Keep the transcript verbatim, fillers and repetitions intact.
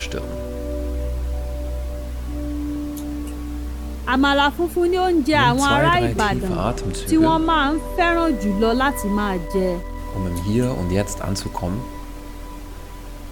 stirn. Àmàlà funfun ni oúnjẹ àwọn ará Ìbàdàn tí wọ́n máa ń fẹ́ràn jùlọ láti máa jẹ. Um im Hier und Jetzt anzukommen.